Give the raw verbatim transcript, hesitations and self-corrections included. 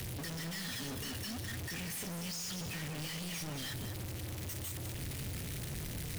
demanar a la papa que reformés el ferroviari romà.